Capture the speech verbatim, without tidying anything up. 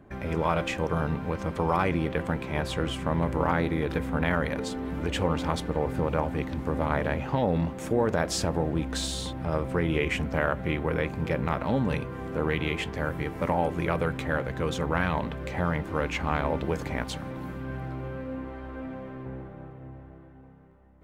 A lot of children with a variety of different cancers from a variety of different areas. The Children's Hospital of Philadelphia can provide a home for that several weeks of radiation therapy where they can get not only the radiation therapy, but all the other care that goes around caring for a child with cancer.